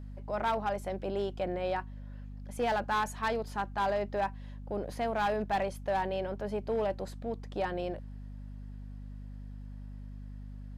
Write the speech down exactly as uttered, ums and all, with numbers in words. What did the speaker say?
kun on rauhallisempi liikenne ja siellä taas hajut saattaa löytyä, kun seuraa ympäristöä, niin on tosi tuuletusputkia, niin